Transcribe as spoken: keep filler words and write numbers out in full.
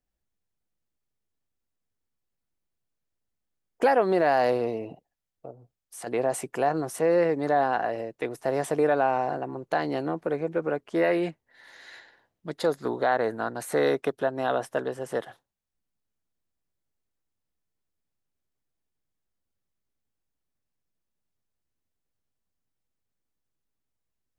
Claro, mira, eh, salir a ciclar, no sé, mira, eh, te gustaría salir a la, a la montaña, ¿no? Por ejemplo, por aquí hay muchos lugares, ¿no? No sé qué planeabas tal vez hacer.